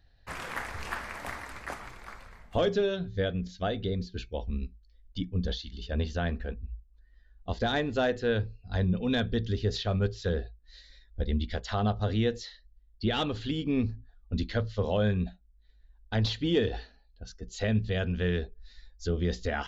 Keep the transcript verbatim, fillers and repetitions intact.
Heute werden zwei Games besprochen, die unterschiedlicher nicht sein könnten. Auf der einen Seite ein unerbittliches Scharmützel, bei dem die Katana pariert, die Arme fliegen und die Köpfe rollen. Ein Spiel, das gezähmt werden will, so wie es der